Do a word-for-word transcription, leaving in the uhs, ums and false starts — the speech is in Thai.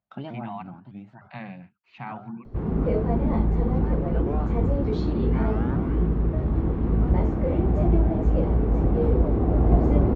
เขาเรียกวานีนอนทะเลสาบเออชาวอุรุต